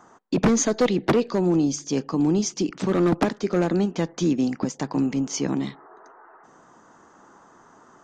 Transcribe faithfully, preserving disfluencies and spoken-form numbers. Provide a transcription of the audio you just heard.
I pensatori pre-comunisti e comunisti furono particolarmente attivi in questa convinzione.